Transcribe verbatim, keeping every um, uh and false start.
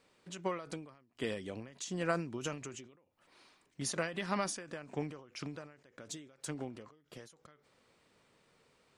헤즈볼라 등과 함께 영내 친일한 무장 조직으로 이스라엘이 하마스에 대한 공격을 중단할 때까지 이 같은 공격을 계속할